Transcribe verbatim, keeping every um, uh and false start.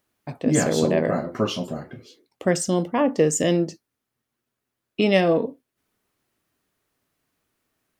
practice yeah, or whatever. Pra- personal practice. Personal practice. And, you know,